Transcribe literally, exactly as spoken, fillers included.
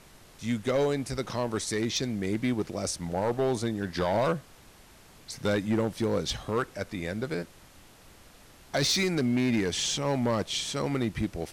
Do you go into the conversation maybe with less marbles in your jar so that you don't feel as hurt at the end of it? I see in the media so much, so many people